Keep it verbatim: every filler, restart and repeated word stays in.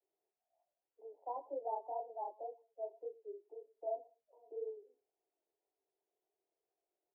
Gizaki bakar batek sortu zituzten bi